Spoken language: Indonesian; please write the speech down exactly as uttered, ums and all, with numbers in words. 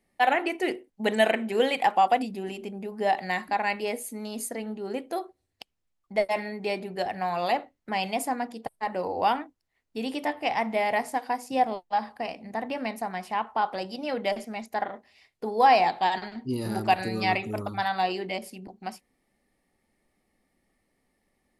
Karena dia tuh bener julid, apa-apa dijulitin juga. Nah, karena dia seni sering julid tuh, dan dia juga no lab, mainnya sama kita doang. Jadi kita kayak ada rasa kasihan lah, kayak ntar dia main sama siapa. Apalagi ini udah semester tua ya kan, Iya, bukan betul, nyari betul. pertemanan lagi, udah sibuk masih.